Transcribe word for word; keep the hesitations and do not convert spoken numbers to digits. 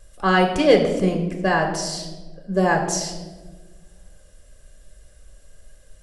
I did think that, that